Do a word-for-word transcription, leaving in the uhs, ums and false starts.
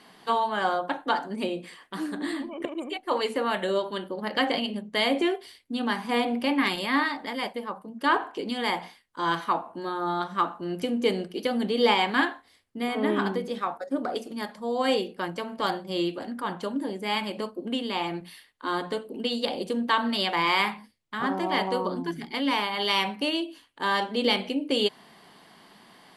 Cô mà bắt bệnh thì chắc không bị sao mà được, mình cũng phải có trải nghiệm thực tế chứ. Nhưng mà hên cái này á đã là tôi học trung cấp, kiểu như là ờ, học ờ, học chương trình kiểu cho người đi làm á, nên nó họ tôi Ừ. chỉ học vào thứ bảy chủ nhật thôi, còn trong tuần thì vẫn còn trống thời gian thì tôi cũng đi làm. Ờ, tôi cũng đi dạy ở trung tâm nè bà. Đó tức là tôi Ờ. vẫn có thể là làm cái ờ, đi làm kiếm tiền.